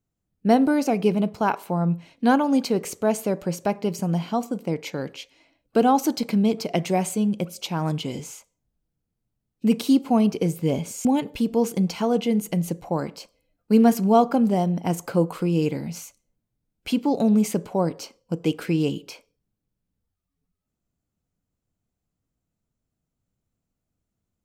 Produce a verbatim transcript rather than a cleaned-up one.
Members are given a platform not only to express their perspectives on the health of their church, but also to commit to addressing its challenges. The key point is this: we want people's intelligence and support. We must welcome them as co-creators. People only support what they create.